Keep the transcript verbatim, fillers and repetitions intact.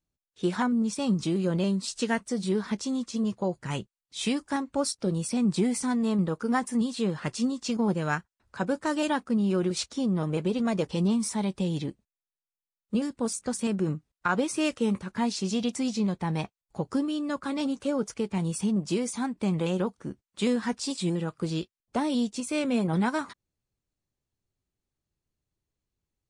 批判にせんじゅうよねんしちがつじゅうはちにちに公開。週刊ポストにせんじゅうさんねんろくがつにじゅうはちにち号では、株価下落による資金の目減りまで懸念されている。ニューポストセブン、安倍政権高い支持率維持のため、国民の金に手をつけた にせんじゅうさんてんゼロろく、じゅうはち、じゅうろくじ、第一生命の長